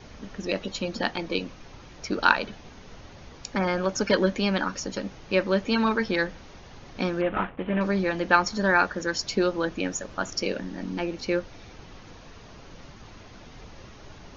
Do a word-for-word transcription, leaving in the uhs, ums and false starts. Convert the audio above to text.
because we have to change that ending to "-ide." And let's look at lithium and oxygen. We have lithium over here, and we have oxygen over here, and they balance each other out because there's two of lithium, so plus two, and then negative two.